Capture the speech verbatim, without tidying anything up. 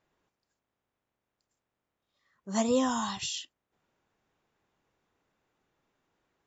врешь